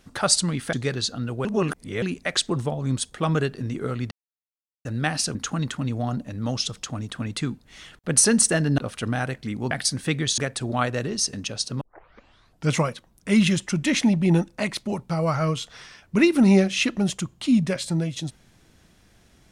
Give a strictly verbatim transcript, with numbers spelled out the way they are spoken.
customary to get us underway. Yearly export volumes plummeted in the early days, and massive in twenty twenty-one and most of twenty twenty-two. But since then, enough dramatically. We'll facts and figures to get to why that is in just a moment. That's right. Asia's traditionally been an export powerhouse, but even here, shipments to key destinations